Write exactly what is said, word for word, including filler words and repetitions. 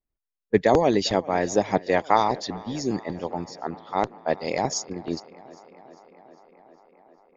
Bedauerlicherweise hat der Rat diesen Änderungsantrag bei der ersten Lesung abgelehnt.